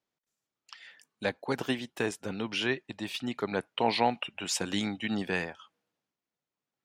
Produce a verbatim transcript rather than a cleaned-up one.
La quadrivitesse d'un objet est définie comme la tangente de sa ligne d'univers.